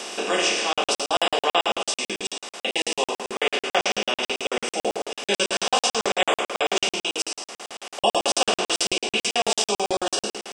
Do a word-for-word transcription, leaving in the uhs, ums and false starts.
The British economist Lionel Robbins used in his book The Great Depression in nineteen thirty-four. There's a cluster of error by which he means all of a sudden we're seeing retail stores and